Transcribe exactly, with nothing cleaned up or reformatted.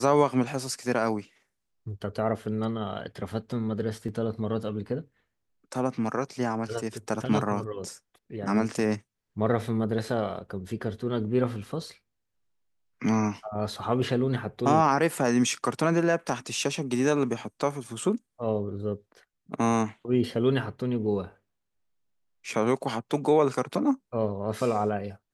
زوغ من الحصص كتير قوي. انت تعرف ان انا اترفدت من مدرستي ثلاث مرات قبل كده. ثلاث مرات ليه؟ عملت ثلاث ايه في الثلاث ثلاث مرات؟ مرات يعني. عملت ايه؟ مرة في المدرسة كان في كرتونة كبيرة في الفصل. اه. آه، صحابي شالوني اه، حطوني. عارفها دي، مش الكرتونة دي اللي هي بتاعت الشاشة الجديدة اللي بيحطوها في الفصول؟ اه بالظبط. اه. وشالوني حطوني جواها. شالوك وحطوك جوه الكرتونة؟ اه قفلوا عليا.